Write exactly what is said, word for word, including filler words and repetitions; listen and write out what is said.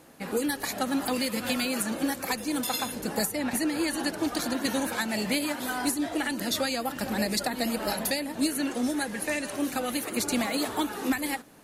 وانها تحتضن اولادها كما يلزم، وانها تعدينا من ثقافه التسامح. لازم هي زادت تكون تخدم في ظروف عمل باهيه، لازم يكون عندها شويه وقت معناها باش تعتني باطفالها، ويلزم الامومه بالفعل تكون كوظيفه اجتماعيه معناها